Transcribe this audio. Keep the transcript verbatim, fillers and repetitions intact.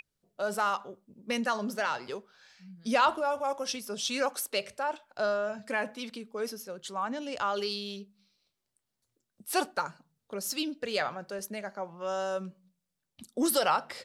za mentalnom zdravlju. Mm-hmm. Jako, jako, jako šisto, širok spektar uh, kreativki koji su se učlanili, ali crta kroz svim prijavama, to jest nekakav uh, uzorak